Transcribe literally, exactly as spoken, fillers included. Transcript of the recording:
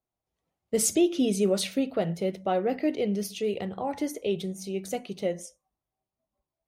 The speakeasy was frequented by record industry and artist agency executives.